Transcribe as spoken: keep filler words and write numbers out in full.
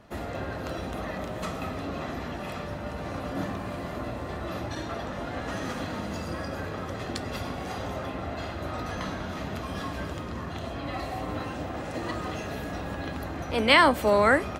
And now for